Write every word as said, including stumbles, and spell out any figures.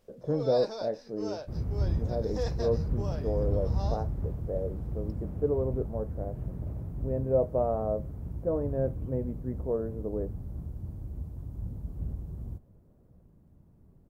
It turns out, actually, we had a grocery store, like, plastic bag, so we could fit a little bit more trash. We ended up, uh, filling it maybe three quarters of the way